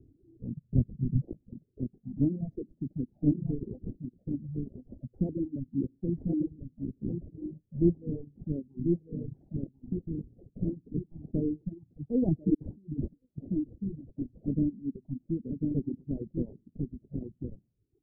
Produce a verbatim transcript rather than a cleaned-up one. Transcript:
When you get to take over or to take over a problem that you are facing, that you are facing, living, living, people, people, say, oh, I can see this, I can see this, I don't need a computer, I don't have a cloud job, because it's cloud job.